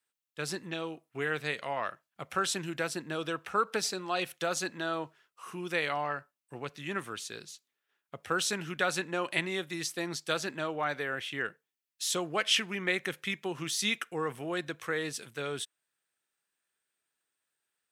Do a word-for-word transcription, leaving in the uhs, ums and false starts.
doesn't know where they are. A person who doesn't know their purpose in life doesn't know who they are or what the universe is. A person who doesn't know any of these things doesn't know why they are here. So what should we make of people who seek or avoid the praise of those